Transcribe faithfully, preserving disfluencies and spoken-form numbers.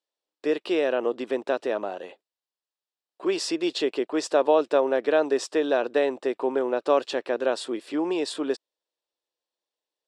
Perché erano diventate amare? Qui si dice che questa volta una grande stella ardente come una torcia cadrà sui fiumi e sulle